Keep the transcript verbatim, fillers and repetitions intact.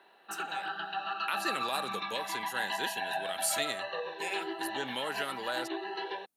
I've seen a lot of the Bucks in transition is what I'm seeing. Yeah. It's been Marjon the last